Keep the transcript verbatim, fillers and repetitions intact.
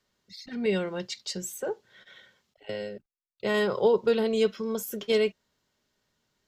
Düşünmüyorum açıkçası. Eee, yani o böyle hani yapılması